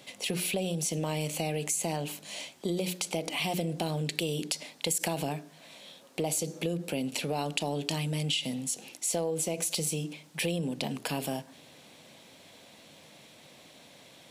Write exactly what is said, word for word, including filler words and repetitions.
through flames in my etheric self, lift that heaven-bound gate, discover blessed blueprint throughout all dimensions, soul's ecstasy, dream would uncover.